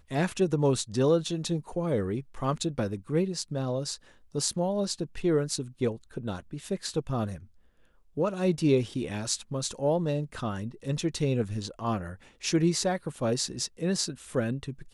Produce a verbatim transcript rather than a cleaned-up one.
After the most diligent inquiry, prompted by the greatest malice, the smallest appearance of guilt could not be fixed upon him. What idea, he asked, must all mankind entertain of his honor, should he sacrifice his innocent friend to